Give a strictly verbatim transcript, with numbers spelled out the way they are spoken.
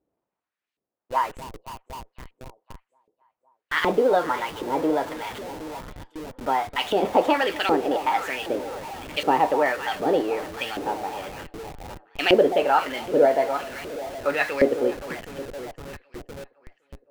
Yikes. I do love my Nike, I do love the match, but I can't I can't really put on any hats or anything if I have to wear a bunny ear thing on top of my head. Am I able to take it off and then put it right back on? Or do I have to wear it to sleep?